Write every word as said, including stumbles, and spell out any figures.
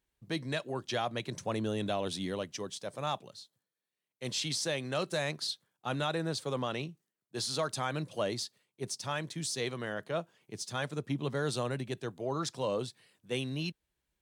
big network job making twenty million dollars a year like George Stephanopoulos. And she's saying, no thanks, I'm not in this for the money. This is our time and place. It's time to save America. It's time for the people of Arizona to get their borders closed. They need